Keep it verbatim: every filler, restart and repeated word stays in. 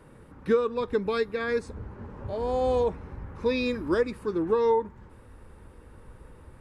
Good looking bike, guys. All clean, ready for the road.